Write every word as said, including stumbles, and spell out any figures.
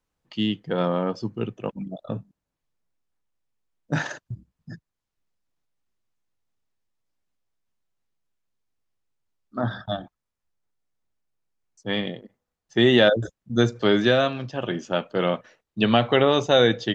Aquí quedaba súper traumado. Ajá, sí, sí, ya des- después ya da mucha risa, pero yo me acuerdo, o sea, de chico.